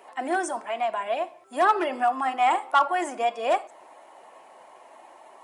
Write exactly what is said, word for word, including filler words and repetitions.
အမျိုးစုံဖိုင်းနိုင်ပါတယ်ရောင်းမရမောင်းမိုင်းနဲ့ပောက်ကွဲစီတဲ့တဲ့